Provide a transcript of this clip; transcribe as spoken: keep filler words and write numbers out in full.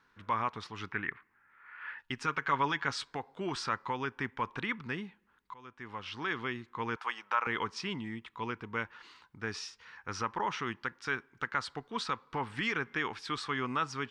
багато служителів. І це така велика спокуса, коли ти потрібний, коли ти важливий, коли твої дари оцінюють, коли тебе десь запрошують. Так це така спокуса повірити в цю свою надзвичайну